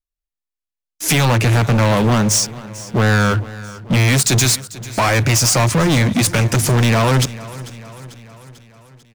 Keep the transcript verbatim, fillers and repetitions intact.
feel like it happened all at once, where you used to just buy a piece of software, you, you spent the forty dollars